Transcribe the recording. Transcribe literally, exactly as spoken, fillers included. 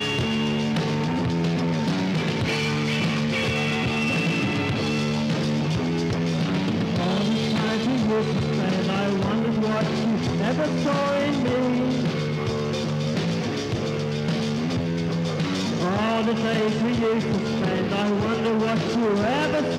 And I wondered what you ever saw in me. All the days we used to spend, I wonder what you ever